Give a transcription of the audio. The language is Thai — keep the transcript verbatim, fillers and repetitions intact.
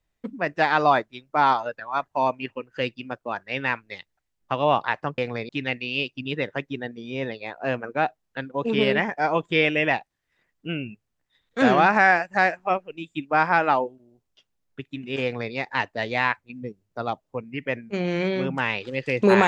มันจะอร่อยจริงเปล่าเออแต่ว่าพอมีคนเคยกินมาก่อนแนะนำเนี่ยเขาก็บอกอ่ะต้องเก่งเลยกินอันนี้กินนี้เสร็จค่อยกินอันนี้อะไรเงี้ยเออมันก็มันโอเคอือหือนะเออโอเคเลยแหละอืมแต่อืมว่าถ้าถ้าเพราะคนนี้คิดว่าถ้าเราไปกินเองอะไรเงี้ยอาจจะยากนิดหนึ่งสำหรับคนที่เป็นอืมมือใหม่ที่ไม่เคยทาน